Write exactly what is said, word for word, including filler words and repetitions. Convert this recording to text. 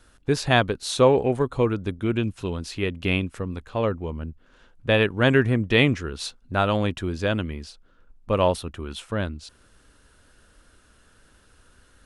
This habit so overcoated the good influence he had gained from the colored woman that it rendered him dangerous not only to his enemies, but also to his friends.